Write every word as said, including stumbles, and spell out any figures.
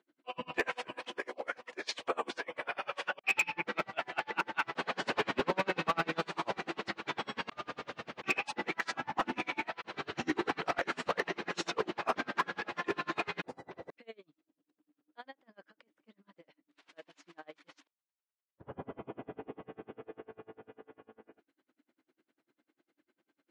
definitely worth disposing of. You're my opponent. Let's make some money. You and I fighting is so unpredictable. ペイン、あなたが駆けつけるまで私が相手して。